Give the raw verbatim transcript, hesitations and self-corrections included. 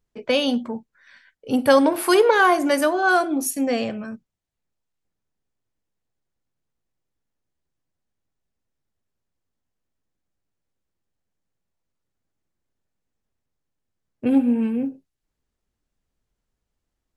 tempo. Então não fui mais, mas eu amo cinema. Uhum.